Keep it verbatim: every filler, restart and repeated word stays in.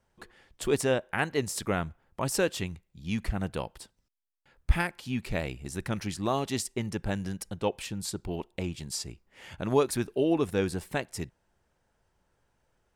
Twitter and Instagram by searching You Can Adopt. PAC U K is the country's largest independent adoption support agency and works with all of those affected